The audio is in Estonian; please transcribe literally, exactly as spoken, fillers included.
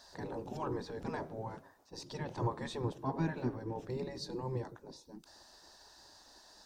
kel on kuulmis- või kõnepuue, siis kirjuta oma küsimus paberile või mobiili sõnumiaknasse.